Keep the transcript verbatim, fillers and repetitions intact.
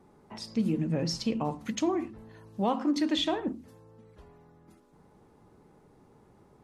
at the University of Pretoria. Welcome to the show.